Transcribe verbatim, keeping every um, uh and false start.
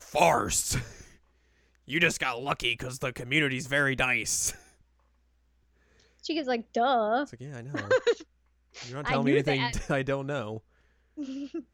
Farce. You just got lucky because the community's very nice. She gets like, duh. It's like, yeah, I know. You're not telling me anything I don't know.